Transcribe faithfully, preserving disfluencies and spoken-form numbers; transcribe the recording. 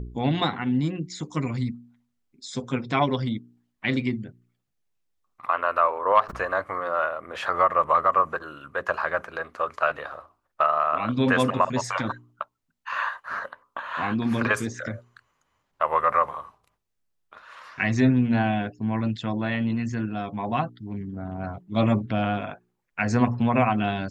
وهم عاملين سكر رهيب. السكر بتاعه رهيب، عالي جدا. انا لو روحت هناك م- مش هجرب هجرب ال- بقية الحاجات اللي انت قلت عليها، وعندهم برضو فتسلم على فريسكا. النصيحة. وعندهم برضو فريسكا. فريسكا. ابقى اجربها. عايزين آه، في مرة إن شاء الله يعني ننزل آه، مع بعض ونجرب. آه، عايزينك في مرة على